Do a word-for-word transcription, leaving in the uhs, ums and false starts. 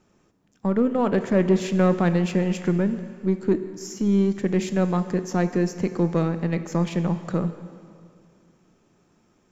Although not a traditional financial instrument, we could see traditional market cycles take over and exhaustion occur.